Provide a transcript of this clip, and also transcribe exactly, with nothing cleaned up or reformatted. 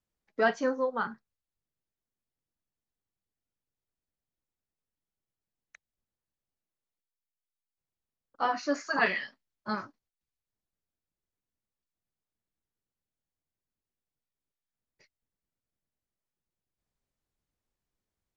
比较轻松嘛。啊，是四个人。嗯，